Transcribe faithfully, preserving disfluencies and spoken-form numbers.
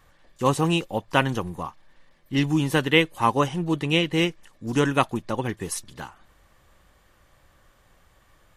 여성이 없다는 점과 일부 인사들의 과거 행보 등에 대해 우려를 갖고 있다고 발표했습니다.